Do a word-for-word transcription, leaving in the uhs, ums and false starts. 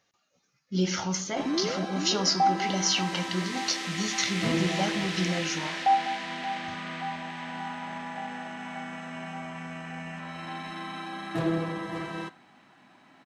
Les Français, qui font confiance aux populations catholiques, distribuent des armes aux villageois.